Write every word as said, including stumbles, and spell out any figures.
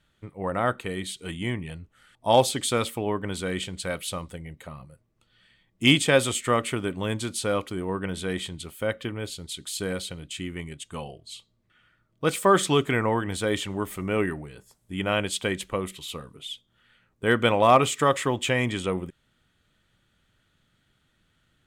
or in our case, a union, all successful organizations have something in common. Each has a structure that lends itself to the organization's effectiveness and success in achieving its goals. Let's first look at an organization we're familiar with, the United States Postal Service. There have been a lot of structural changes over the